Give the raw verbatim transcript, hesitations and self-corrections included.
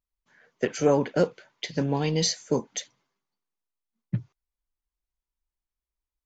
that rolled up to the miner's foot.